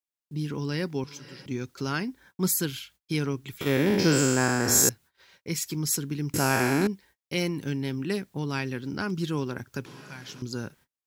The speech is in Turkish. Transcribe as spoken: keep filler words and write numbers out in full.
bir olaya borçludur diyor Klein. Mısır hiyerogliflerinin çözülmesi. Eski Mısır bilim tarihinin en önemli olaylarından biri olarak tabii karşımıza